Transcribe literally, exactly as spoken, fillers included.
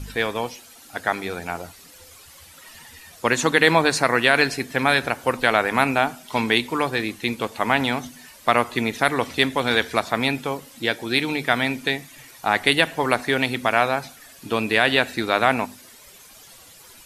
C O dos a cambio de nada. Por eso queremos desarrollar el sistema de transporte a la demanda con vehículos de distintos tamaños para optimizar los tiempos de desplazamiento y acudir únicamente a aquellas poblaciones y paradas donde haya ciudadanos